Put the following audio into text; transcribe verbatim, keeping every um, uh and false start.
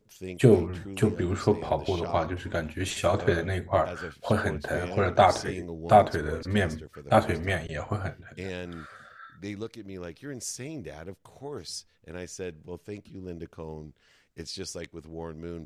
think they 就 truly 就比如说 understand 跑 the 步的话，就 shock 是感觉小腿的 or 那一块儿 as a 会很 sports 疼，或者 fan 大 of 腿 seeing a 大 woman 腿的 sports 面 caster for the 大腿 first 面 time. 也会很疼。And they look at me like, you're insane, Dad. Of course. And I said, well, thank you, Linda Cohn. It's just like with Warren Moon.